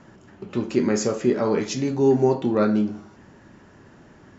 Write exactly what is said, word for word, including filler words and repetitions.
to keep myself fit I will actually go more to running